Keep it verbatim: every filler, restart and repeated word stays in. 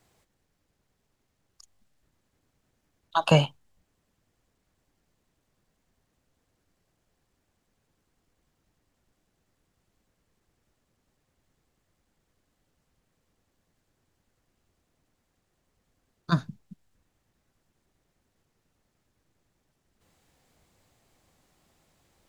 Ok. Mm.